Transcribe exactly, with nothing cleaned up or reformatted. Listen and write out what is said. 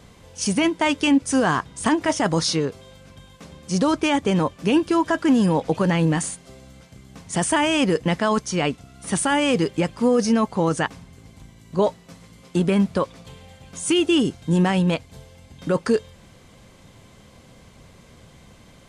自然体験ツアー参加者募集。児童手当の現況確認を行います。ササエール中落合、ササエール薬王子の講座。ご、イベント シーディーに 枚目。ろく